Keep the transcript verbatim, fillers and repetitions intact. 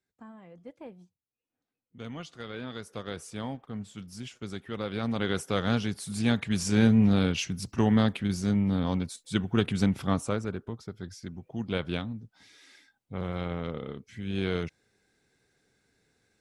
temps euh, de ta vie? Ben moi, je travaillais en restauration. Comme tu le dis, je faisais cuire la viande dans les restaurants. J'ai étudié en cuisine. Je suis diplômé en cuisine. On étudiait beaucoup la cuisine française à l'époque. Ça fait que c'est beaucoup de la viande. Euh, puis, euh,